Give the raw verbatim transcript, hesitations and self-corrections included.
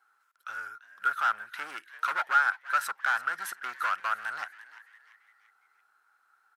เออด้วยความที่เขาบอกว่าประสบการณ์เมื่อยี่สิบปีก่อนตอนนั้นแหละ